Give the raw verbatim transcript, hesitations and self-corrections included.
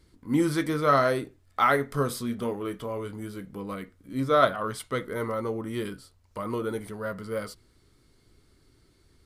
Music is alright. I personally don't relate to all his music, but like he's alright. I respect him. I know what he is, but I know that nigga can rap his ass.